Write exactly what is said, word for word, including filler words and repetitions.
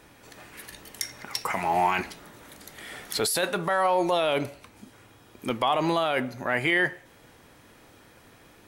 Oh, come on. So set the barrel lug, the bottom lug right here.